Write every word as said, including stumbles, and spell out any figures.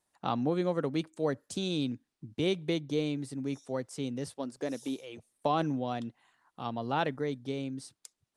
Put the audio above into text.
Um, moving over to week fourteen, big, big games in week fourteen. This one's going to be a fun one. Um, a lot of great games.